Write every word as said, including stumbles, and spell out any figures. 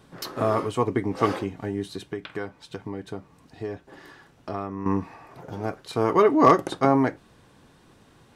Uh, it was rather big and clunky. I used this big uh, stepper motor here, um, and that uh, well, it worked. Um, it